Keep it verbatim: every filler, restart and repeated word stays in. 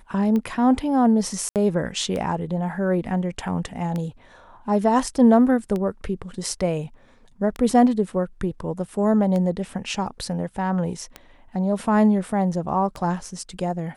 I'm counting on Missus Saver, she added in a hurried undertone to Annie. I've asked a number of the workpeople to stay, representative workpeople, the foremen in the different shops and their families, and you'll find your friends of all classes together.